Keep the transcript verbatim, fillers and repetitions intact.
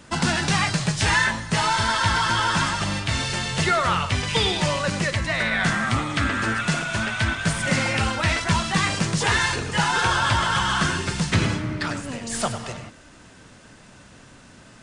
Open that chapter. You're a fool if you dare. Stay away from that chapter. 'Cause there's something